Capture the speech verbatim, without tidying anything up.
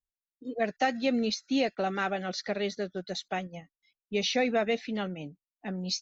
Llibertat i amnistia clamaven als carrers de tot Espanya, i això hi va haver finalment: amnistia.